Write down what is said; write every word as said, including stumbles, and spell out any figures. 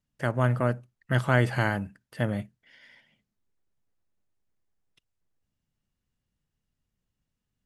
แซลมอนก็ไม่ค่อยทานใช่ไหม